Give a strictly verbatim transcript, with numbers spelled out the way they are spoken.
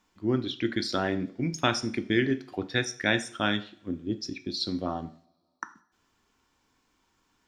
Die Figuren des Stückes seien „umfassend gebildet, grotesk geistreich und witzig bis zum Wahn“.